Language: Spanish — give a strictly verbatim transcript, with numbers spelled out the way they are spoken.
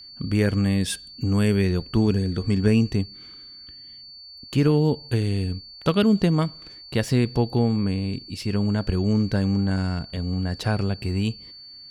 viernes nueve de octubre del dos mil veinte, quiero eh, tocar un tema que hace poco me hicieron una pregunta en una, en una charla que di